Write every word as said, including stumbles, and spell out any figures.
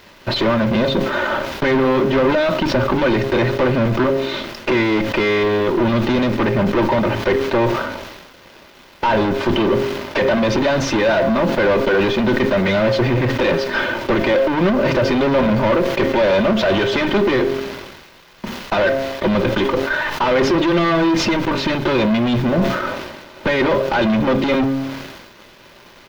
y eso, pero yo hablaba quizás como el estrés, por ejemplo, que, que uno tiene, por ejemplo, con respecto al futuro, que también sería ansiedad, ¿no? Pero, pero yo siento que también a veces es estrés, porque uno está haciendo lo mejor que puede, ¿no? O sea, yo siento que, a ver, ¿cómo te explico? A veces yo no doy cien por ciento de mí mismo, pero al mismo tiempo